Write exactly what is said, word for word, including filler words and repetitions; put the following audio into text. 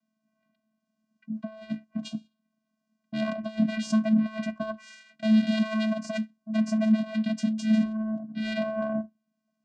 There's something magical in the universe. There's something magical to do.